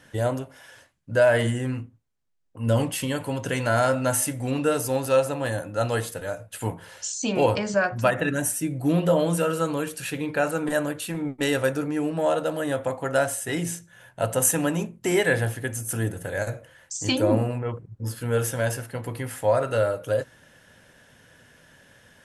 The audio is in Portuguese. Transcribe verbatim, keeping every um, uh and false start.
vendo. Daí não tinha como treinar na segunda às onze horas da manhã, da noite, tá ligado? Tipo, Sim, pô, vai exato. treinar segunda, onze horas da noite, tu chega em casa meia-noite e meia, vai dormir uma hora da manhã pra acordar às seis, a tua semana inteira já fica destruída, tá ligado? Sim. Então, meu, nos primeiros semestres eu fiquei um pouquinho fora da atlética.